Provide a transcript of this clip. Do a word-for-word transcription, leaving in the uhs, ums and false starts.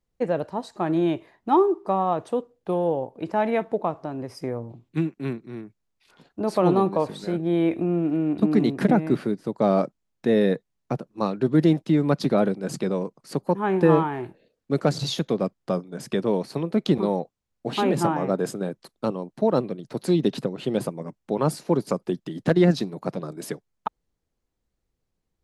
てたら確かになんかちょっとイタリアっぽかったんですよ。うんうんうん。だかそうならなんか不んですよね。思議。うん特にうんうん。えクラクフとかって、あと、まあ、ルブリンっていう街があるんですけど、そこー、はいってはい。昔首都だったんですけど、その時は、のおはい姫様はい。がですね、あのポーランドに嫁いできたお姫様がボナス・フォルツァって言ってイタリア人の方なんですよ。